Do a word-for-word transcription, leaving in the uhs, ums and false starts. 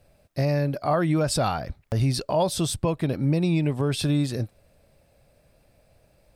and R U S I. He's also spoken at many universities and